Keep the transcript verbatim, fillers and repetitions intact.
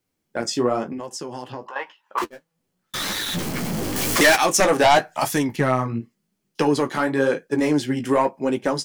That's your uh, not so hot hot take. Okay. Yeah. Outside of that, I think um, those are kind of the names we drop when it comes